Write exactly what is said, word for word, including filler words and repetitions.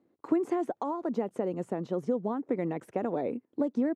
Quince has all the jet-setting essentials you'll want for your next getaway, like European